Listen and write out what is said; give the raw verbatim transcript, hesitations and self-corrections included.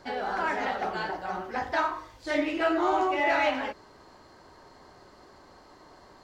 Celui que mange,